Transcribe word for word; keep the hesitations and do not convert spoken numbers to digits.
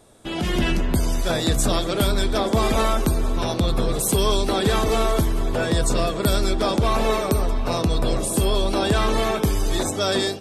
Bəyi çağırın qabağa, hamı dursun ayağa. Bəyi çağırın qabağa, hamı dursun ayağa. Biz bəyin